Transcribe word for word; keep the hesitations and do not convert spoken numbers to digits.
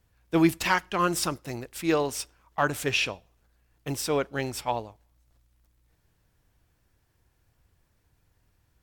that we've tacked on something that feels artificial, and so it rings hollow.